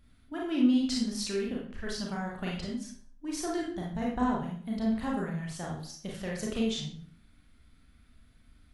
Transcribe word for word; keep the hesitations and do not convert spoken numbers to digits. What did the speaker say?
When we meet in the street a person of our acquaintance, we salute them by bowing and uncovering ourselves if there is occasion.